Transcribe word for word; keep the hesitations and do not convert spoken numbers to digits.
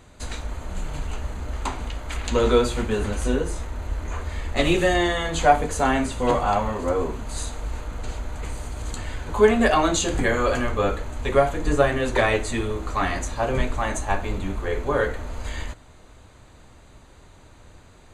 logos for businesses, and even traffic signs for our roads. According to Ellen Shapiro in her book, The Graphic Designer's Guide to Clients, How to Make Clients Happy and Do Great Work,